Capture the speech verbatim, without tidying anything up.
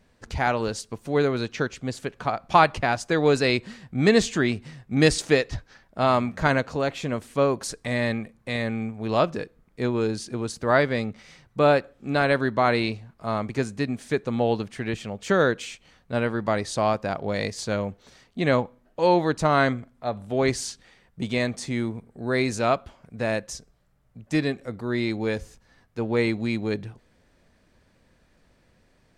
Catalyst. Before there was a Church Misfit co- podcast, there was a ministry misfit um, kind of collection of folks, and and we loved it. It was it was thriving, but not everybody, um, because it didn't fit the mold of traditional church, not everybody saw it that way. So, you know, over time, a voice began to raise up that didn't agree with the way we would